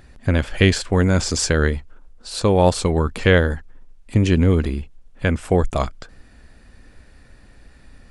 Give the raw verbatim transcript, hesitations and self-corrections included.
And if haste were necessary, so also were care, ingenuity, and forethought.